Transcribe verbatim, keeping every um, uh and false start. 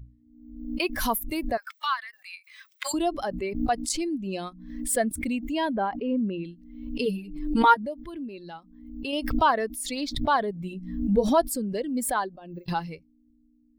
ਇੱਕ ਹਫ਼ਤੇ ਤੱਕ ਭਾਰਤ ਦੇ ਪੂਰਬ ਅਤੇ ਪੱਛਮ ਦੀਆਂ ਸੰਸਕ੍ਰਿਤੀਆਂ ਦਾ ਇਹ ਮੇਲ, ਇਹ ਮਾਧਵਪੁਰ ਮੇਲਾ, ਏਕ ਭਾਰਤ ਸ਼੍ਰੇਸ਼ਠ ਭਾਰਤ ਦੀ ਬਹੁਤ ਸੁੰਦਰ ਮਿਸਾਲ ਬਣ ਰਿਹਾ ਹੈ।